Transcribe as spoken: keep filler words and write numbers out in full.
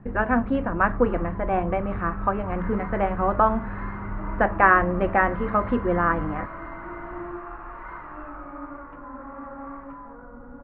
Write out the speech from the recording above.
แล้วทางพี่สามารถคุยกับนักแสดงได้ไหมคะเพราะอย่างนั้นคือนักแสดงเขาต้องจัดการในการที่เขาผิดเวลาอย่างเงี้ย